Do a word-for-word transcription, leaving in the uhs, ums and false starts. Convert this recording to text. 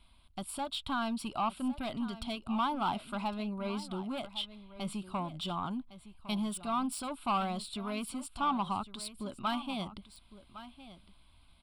At such times he often threatened to take my life for having raised a witch, as he called John, and has gone so far as to raise his tomahawk to split my head.